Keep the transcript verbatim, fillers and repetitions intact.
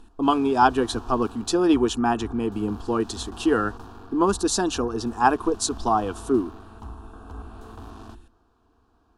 Among the objects of public utility which magic may be employed to secure, the most essential is an adequate supply of food.